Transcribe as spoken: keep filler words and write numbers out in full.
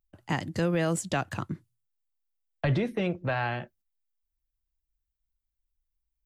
at go rails dot com. I do think that